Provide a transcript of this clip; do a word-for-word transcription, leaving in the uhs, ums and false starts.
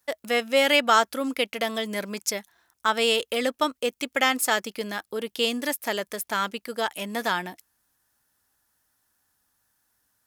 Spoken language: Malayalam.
വെവ്വേറെ ബാത്ത്റൂം കെട്ടിടങ്ങൾ നിർമ്മിച്ച് അവയെ എളുപ്പം എത്തിപ്പെടാൻ സാധിക്കുന്ന ഒരു കേന്ദ്രസ്ഥലത്ത് സ്ഥാപിക്കുക എന്നതാണ്